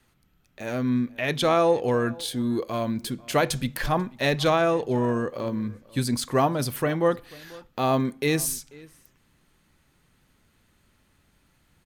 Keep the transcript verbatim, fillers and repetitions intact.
um, agile or to um, to try to become agile or um, using Scrum as a framework um, is